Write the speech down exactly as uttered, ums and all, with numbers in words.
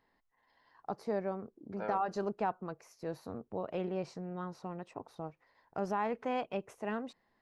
Atıyorum bir Evet. dağcılık yapmak istiyorsun. Bu elli yaşından sonra çok zor. Özellikle ekstrem